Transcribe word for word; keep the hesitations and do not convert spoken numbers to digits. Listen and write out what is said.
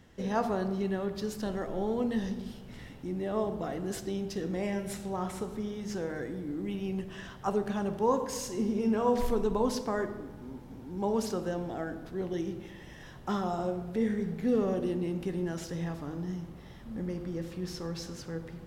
Heaven, you know, just on our own, you know, by listening to man's philosophies or reading other kind of books, you know, for the most part, most of them aren't really uh, very good in, in getting us to heaven. There may be a few sources where people